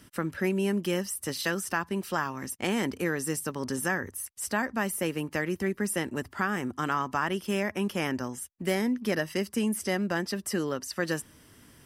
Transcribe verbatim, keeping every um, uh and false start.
From premium gifts to show-stopping flowers and irresistible desserts, start by saving thirty-three percent with Prime on all body care and candles. Then get a fifteen-stem bunch of tulips for just